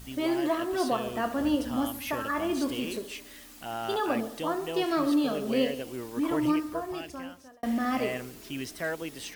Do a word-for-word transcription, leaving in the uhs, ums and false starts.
Film Rewire राम्रो भए episode तापनि when म Tom showed up साह्रै on दुखी छु stage. Uh, I किनभने don't know if अन्त्यमा he was fully उनीहरूले aware that we were मेरो recording it for a मनपर्ने podcast, चलचित्रलाई मारे and he was terribly distraught.